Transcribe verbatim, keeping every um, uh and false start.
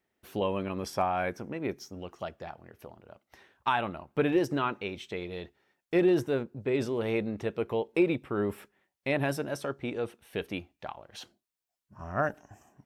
flowing on the sides. Maybe it looks like that when you're filling it up. I don't know, but it is not age dated. It is the Basil Hayden typical eighty proof and has an S R P of fifty dollars. All right,